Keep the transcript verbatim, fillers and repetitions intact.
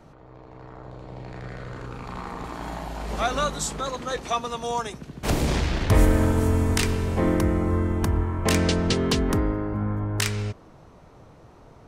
I love the smell of napalm in the morning.